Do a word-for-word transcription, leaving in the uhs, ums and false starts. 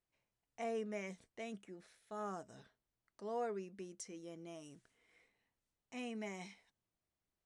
Amen. Thank you, Father. Glory be to your name. Amen.